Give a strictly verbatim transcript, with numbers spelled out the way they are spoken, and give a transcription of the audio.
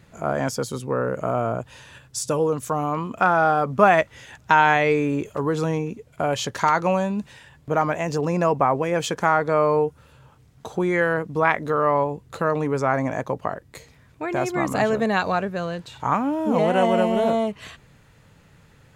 uh, ancestors were uh, stolen from. Uh, but I originally uh, Chicagoan, but I'm an Angelino by way of Chicago, queer, black girl, currently residing in Echo Park. We're That's neighbors. I live in Atwater Village. Oh, yeah. what up, what up, what up?